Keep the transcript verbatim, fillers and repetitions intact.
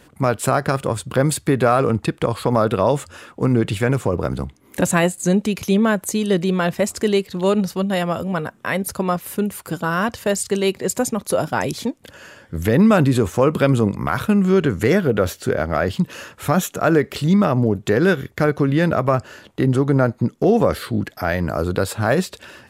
mal zaghaft aufs Bremspedal und tippt auch schon mal drauf. Unnötig wäre eine Vollbremsung. Das heißt, sind die Klimaziele, die mal festgelegt wurden, es wurden da ja mal irgendwann eins Komma fünf Grad festgelegt, ist das noch zu erreichen? Wenn man diese Vollbremsung machen würde, wäre das zu erreichen. Fast alle Klimamodelle kalkulieren aber den sogenannten Overshoot ein. Also das heißt,